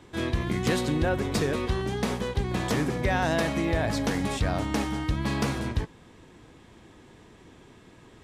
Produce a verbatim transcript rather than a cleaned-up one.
You're just another tip to the guy at the ice cream shop.